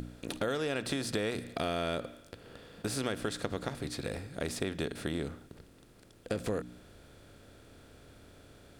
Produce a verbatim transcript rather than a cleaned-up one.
early on a Tuesday. Uh, this is my first cup of coffee today. I saved it for you. Uh, for